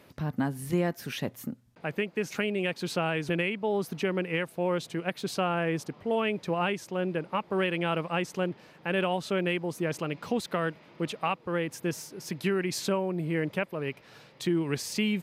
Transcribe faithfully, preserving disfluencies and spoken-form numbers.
Partner sehr zu schätzen. I think this training exercise enables the German Air Force to exercise deploying to Iceland and operating out of Iceland, and it also enables the Icelandic Coast Guard, which operates this security zone here in Keflavik, to receive